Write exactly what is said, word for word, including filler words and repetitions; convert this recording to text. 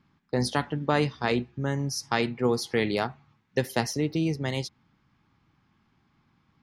Constructed by Heidemann Hydro Australia, the facility is managed